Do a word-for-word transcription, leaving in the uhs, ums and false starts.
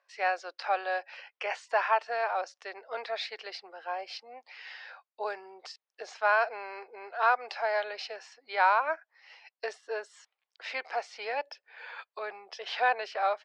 ja so tolle Gäste hatte aus den unterschiedlichen Bereichen. Und es war ein, ein abenteuerliches Jahr. Es ist viel passiert und ich höre nicht auf,